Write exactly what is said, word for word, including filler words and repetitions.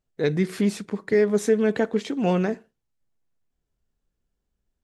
É difícil porque você meio que acostumou, né?